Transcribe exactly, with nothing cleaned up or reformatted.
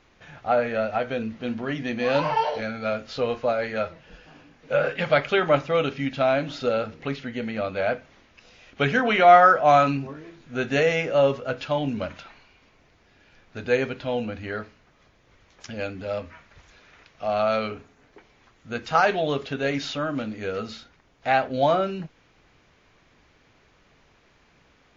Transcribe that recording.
I uh, I've been been breathing in, and uh, so if I uh, uh, if I clear my throat a few times, uh, please forgive me on that. But here we are on the Day of Atonement, the Day of Atonement here, and uh, uh, the title of today's sermon is "At One."